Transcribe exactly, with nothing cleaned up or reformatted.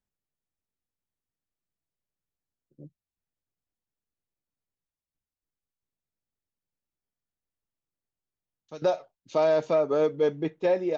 فده ف- فبالتالي